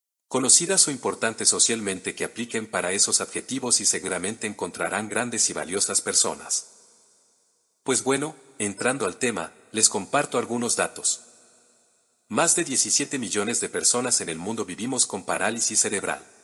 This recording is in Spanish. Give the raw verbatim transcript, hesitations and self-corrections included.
conocidas o importantes socialmente que apliquen para esos adjetivos y seguramente encontrarán grandes y valiosas personas. Pues bueno, entrando al tema, les comparto algunos datos. Más de diecisiete millones de personas en el mundo vivimos con parálisis cerebral.